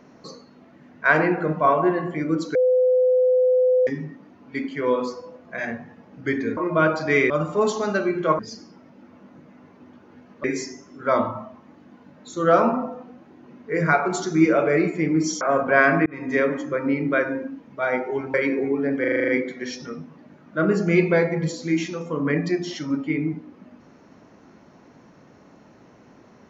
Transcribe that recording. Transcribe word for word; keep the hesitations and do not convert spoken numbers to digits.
and in compounded and flavored spirits, liqueurs, and bitter. Talking about today, now the first one that we will talk is, is rum. So rum, it happens to be a very famous uh, brand in India, which was named by by old, very old and very traditional. Rum is made by the distillation of fermented sugarcane